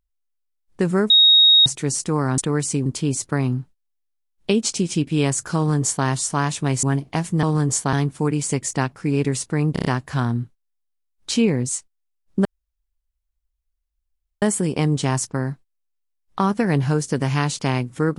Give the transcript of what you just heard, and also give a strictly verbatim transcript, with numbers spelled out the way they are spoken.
The verb restore on store Teespring. https colon slash slash my one f nolan slash forty-six dot creatorspring dot com. Cheers. Leslie M. Jasper, author and host of the hashtag Verb